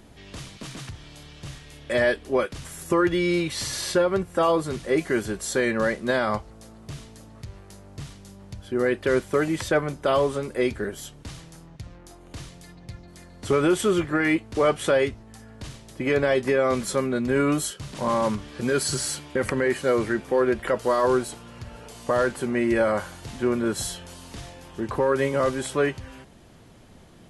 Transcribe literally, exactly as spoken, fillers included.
at what, thirty-seven thousand acres it's saying right now. See right there, thirty-seven thousand acres. So this is a great website to get an idea on some of the news. Um, and this is information that was reported a couple hours prior to me uh, doing this recording, obviously.